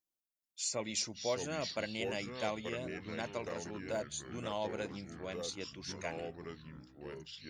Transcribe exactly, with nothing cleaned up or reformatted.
Se li suposa aprenent a Itàlia donat els resultats d'una obra d'influència toscana.